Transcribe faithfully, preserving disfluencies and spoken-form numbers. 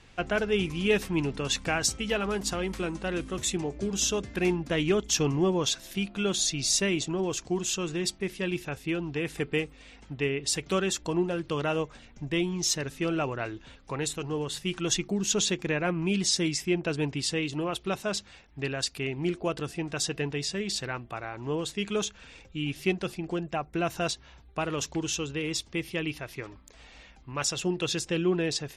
La tarde y diez minutos. Castilla-La Mancha va a implantar el próximo curso treinta y ocho nuevos ciclos y seis nuevos cursos de especialización de F P de sectores con un alto grado de inserción laboral. Con estos nuevos ciclos y cursos se crearán mil seiscientas veintiséis nuevas plazas, de las que mil cuatrocientas setenta y seis serán para nuevos ciclos y ciento cincuenta plazas para los cursos de especialización. Más asuntos. Este lunes